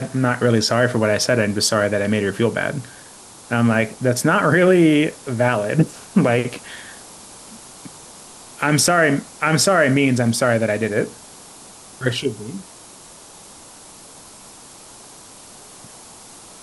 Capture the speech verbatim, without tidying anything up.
I'm not really sorry for what I said. I'm just sorry that I made her feel bad. And I'm like, that's not really valid. Like, I'm sorry. I'm sorry means I'm sorry that I did it. Or it should be.